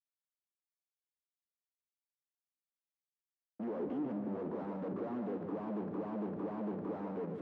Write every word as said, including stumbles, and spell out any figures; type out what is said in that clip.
You are even more grounded, grounded, grounded, grounded, grounded, grounded.